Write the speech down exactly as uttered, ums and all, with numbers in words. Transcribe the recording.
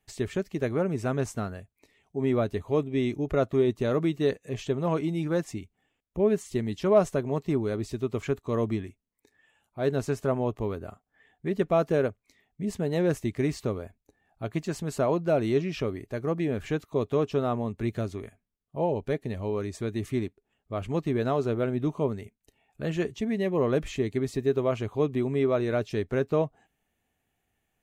Ste všetky tak veľmi zamestnané. Umývate chodby, upratujete a robíte ešte mnoho iných vecí. Povedzte mi, čo vás tak motivuje, aby ste toto všetko robili? A jedna sestra mu odpovedá. Viete, páter, my sme nevesty Kristove a keďže sme sa oddali Ježišovi, tak robíme všetko to, čo nám on prikazuje. Ó, pekne, hovorí svätý Filip. Váš motív je naozaj veľmi duchovný. Lenže či by nebolo lepšie, keby ste tieto vaše chodby umývali radšej preto,